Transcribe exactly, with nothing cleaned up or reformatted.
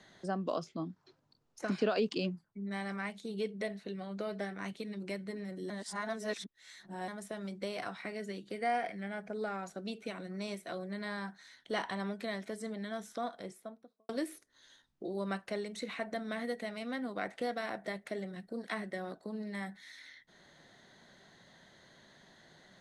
ذنب اصلا. انت صح. رأيك ايه؟ ان انا معاكي جدا في الموضوع ده، معاكي ان بجد ان ال- انا مثلا انا مثلا متضايقه او حاجه زي كده، ان انا اطلع عصبيتي على الناس، او ان انا لا، انا ممكن التزم ان انا الص- الصمت خالص، وما اتكلمش لحد ما اهدى تماما، وبعد كده بقى ابدا اتكلم، هكون اهدى وهكون